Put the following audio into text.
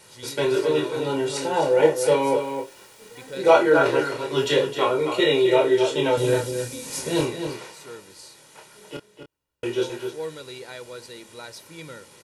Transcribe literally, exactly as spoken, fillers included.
spends it on, on your style, right? So you got your like, legit, not even kidding, you got your just, you know, your spin. Just, just. Formerly, I was a blasphemer.